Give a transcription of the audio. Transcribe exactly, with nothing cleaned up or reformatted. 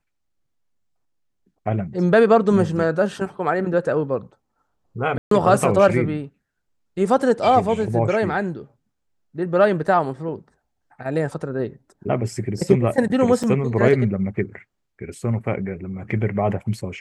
هالاند. امبابي برضو الناس مش ما دي. نقدرش نحكم عليه من دلوقتي قوي برضو. لا هو خلاص يعتبر في تلاتة وعشرين. بيه. دي فتره اه فتره البرايم أربعة وعشرين. عنده. دي البرايم بتاعه المفروض حاليا الفتره ديت. لا بس لكن كريستيانو، لا لسه نديله موسم كريستيانو اتنين تلاته ابراهيم كده. لما كبر. كريستيانو فاق لما كبر بعد خمسة وعشرين.